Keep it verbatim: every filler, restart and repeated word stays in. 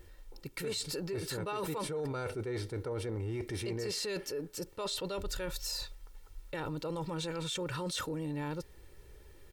de kwist, de, het gebouw van... Het is niet zomaar deze tentoonstelling hier te zien het is. is het, het, het past wat dat betreft, ja, om het dan nog maar te zeggen, als een soort handschoen inderdaad.